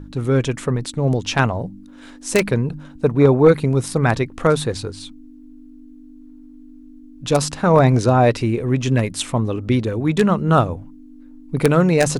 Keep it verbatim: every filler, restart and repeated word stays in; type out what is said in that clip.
diverted from its normal channel. Second, that we are working with somatic processes. Just how anxiety originates from the libido, we do not know. We can only ascertain